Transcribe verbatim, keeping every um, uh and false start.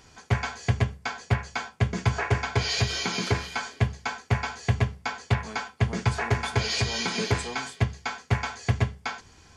Right, right thumbs, left thumbs, left thumbs.